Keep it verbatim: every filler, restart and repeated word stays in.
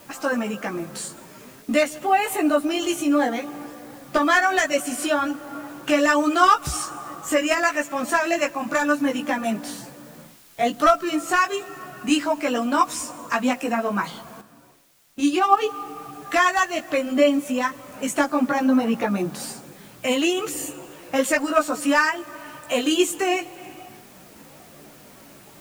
gasto de medicamentos. Después, en dos mil diecinueve, tomaron la decisión que la UNOPS sería la responsable de comprar los medicamentos. El propio INSABI dijo que la UNOPS había quedado mal. Y hoy, cada dependencia está comprando medicamentos. El I M S S, el Seguro Social, el I S S S T E,